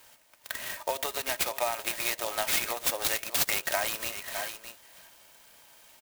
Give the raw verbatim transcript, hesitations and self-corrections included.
Od dňa, čo Pán vyviedol našich otcov z egyptskej krajiny,